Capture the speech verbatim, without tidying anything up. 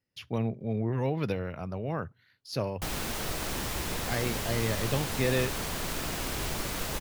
when when we were over there on the war. So I I, I don't get it.